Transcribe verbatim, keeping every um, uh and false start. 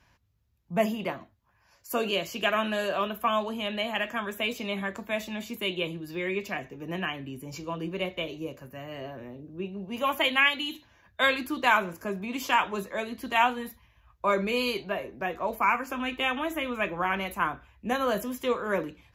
but he don't. So yeah, she got on the on the phone with him. They had a conversation in her confessional. She said, yeah, he was very attractive in the nineties, and she gonna leave it at that. Yeah, cause uh, we we gonna say nineties, early two thousands, cause Beauty Shop was early two thousands or mid like like oh five or something like that. I want to say it was like around that time. Nonetheless, it was still early.